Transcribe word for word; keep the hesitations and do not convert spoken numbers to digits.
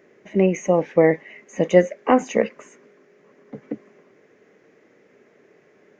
telephony software such as Asterisk.